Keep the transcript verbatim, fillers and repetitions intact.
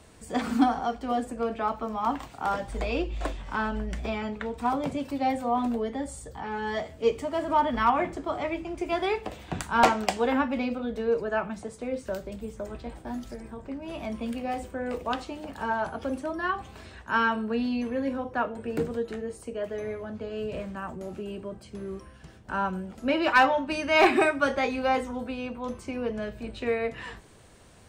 up to us to go drop them off uh, today, um, and we'll probably take you guys along with us. Uh, it took us about an hour to put everything together. Um, wouldn't have been able to do it without my sisters, so thank you so much, Xan, for helping me, and thank you guys for watching uh, up until now. Um, we really hope that we'll be able to do this together one day, and that we'll be able to um, maybe I won't be there, but that you guys will be able to in the future.